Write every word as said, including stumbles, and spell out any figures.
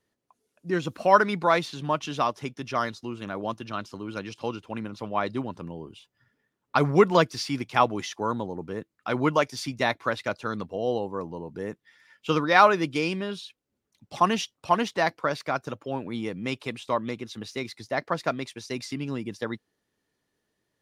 there's a part of me, Bryce, as much as I'll take the Giants losing, I want the Giants to lose. I just told you twenty minutes on why I do want them to lose. I would like to see the Cowboys squirm a little bit. I would like to see Dak Prescott turn the ball over a little bit. So the reality of the game is punish punish Dak Prescott to the point where you make him start making some mistakes, because Dak Prescott makes mistakes seemingly against every